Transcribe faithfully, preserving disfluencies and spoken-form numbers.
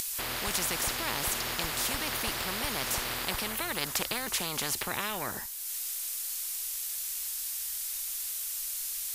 which is expressed in cubic feet per minute and converted to air changes per hour.